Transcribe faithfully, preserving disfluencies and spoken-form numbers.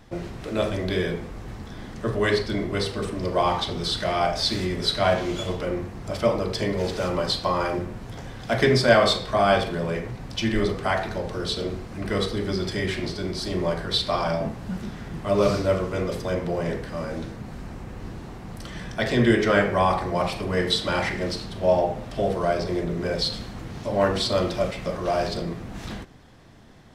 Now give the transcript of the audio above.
But nothing did. Her voice didn't whisper from the rocks or the sky, sea, the sky didn't open. I felt no tingles down my spine. I couldn't say I was surprised, really. Judy was a practical person, and ghostly visitations didn't seem like her style. Our love had never been the flamboyant kind. I came to a giant rock and watched the waves smash against its wall, pulverizing into mist. The orange sun touched the horizon.